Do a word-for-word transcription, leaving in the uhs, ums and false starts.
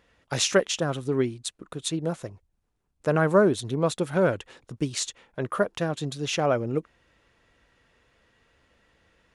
I stretched out of the reeds, but could see nothing. Then I rose, and he must have heard the beast, and crept out into the shallow and looked.